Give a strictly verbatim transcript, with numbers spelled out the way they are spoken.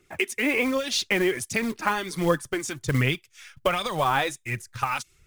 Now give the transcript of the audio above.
It's in English, and it was ten times more expensive to make, but otherwise, it's cost